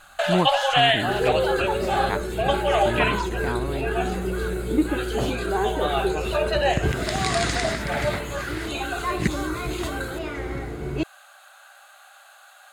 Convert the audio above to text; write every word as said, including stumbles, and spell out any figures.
more shooting gallery.